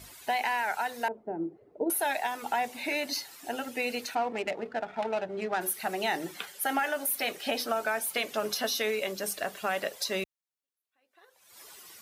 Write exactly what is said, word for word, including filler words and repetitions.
They are. I love them. Also, um, I've heard, a little birdie told me that we've got a whole lot of new ones coming in. So my little stamp catalogue, I've stamped on tissue and just applied it to paper.